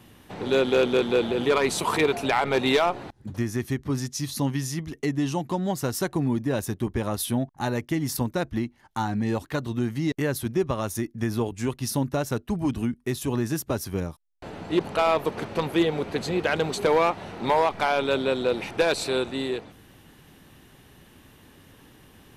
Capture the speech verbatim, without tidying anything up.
Des effets positifs sont visibles et des gens commencent à s'accommoder à cette opération à laquelle ils sont appelés à un meilleur cadre de vie et à se débarrasser des ordures qui s'entassent à tout bout de rue et sur les espaces verts.